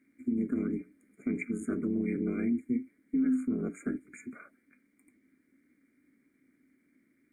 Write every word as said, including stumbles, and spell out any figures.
Nie goli. Trącił z zadumu jednoręki i wysnuł na wszelki przypadek.